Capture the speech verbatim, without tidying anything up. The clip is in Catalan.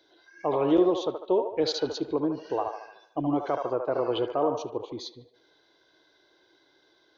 El relleu del sector és sensiblement pla, amb una capa de terra vegetal en superfície.